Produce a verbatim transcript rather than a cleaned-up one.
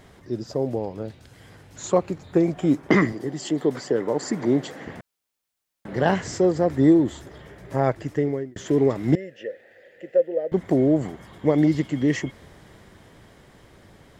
eles são bons, né? Só que tem que, eles tinham que observar o seguinte, graças a Deus, aqui tem uma emissora, uma mídia que está do lado do povo, uma mídia que deixa o